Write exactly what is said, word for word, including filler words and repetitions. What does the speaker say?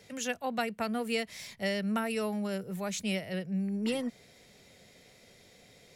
Że obaj panowie mają właśnie między